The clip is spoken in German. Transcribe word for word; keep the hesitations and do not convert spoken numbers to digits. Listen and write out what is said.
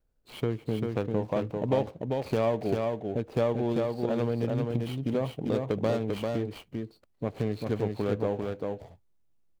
Das schaue ich mir jetzt halt auch an. Aber auch, aber auch Thiago. Thiago. Weil Thiago, Thiago ist einer meiner Lieblingsspieler und hat bei Bayern gespielt. Macht nämlich Liverpool auch.